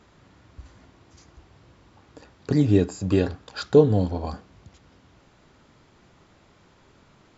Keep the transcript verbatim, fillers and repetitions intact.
привет сбер что нового